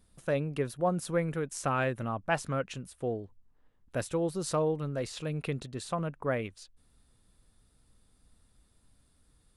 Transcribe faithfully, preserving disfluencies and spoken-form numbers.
thing gives one swing to its scythe and our best merchants fall. Their stores are sold and they slink into dishonoured graves.